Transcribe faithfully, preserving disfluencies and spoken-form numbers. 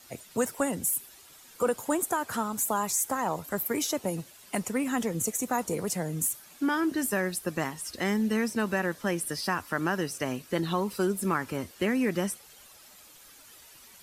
with Quince. Go to quince.com slash style for free shipping and three sixty-five day returns. Mom deserves the best, and there's no better place to shop for Mother's Day than Whole Foods Market. They're your destination.